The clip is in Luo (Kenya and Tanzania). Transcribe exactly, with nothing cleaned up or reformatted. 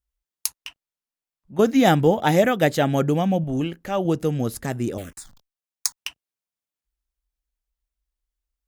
Godhiambo aheroga chamo oduma mobul kawuotho mos kadhi ot.